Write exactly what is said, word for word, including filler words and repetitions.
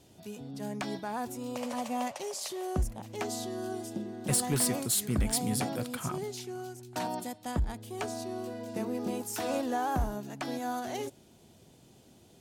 Exclusive to spin x music dot com. After that I kissed you, then we made sweet love like we always